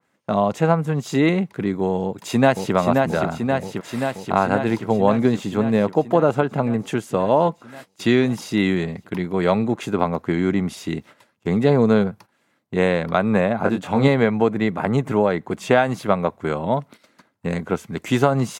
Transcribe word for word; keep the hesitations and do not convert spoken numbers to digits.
어, 최삼순 씨 그리고 진아 씨 반갑습니다. 진아 씨, 진아 씨, 아 다들 이렇게 보면 원근 씨 좋네요. 꽃보다 설탕님 출석, 지은 씨 그리고 영국 씨도 반갑고요. 유림 씨 굉장히 오늘 예 맞네. 아주 정예 멤버들이 많이 들어와 있고 지한 씨 반갑고요. 예 그렇습니다. 귀선 씨,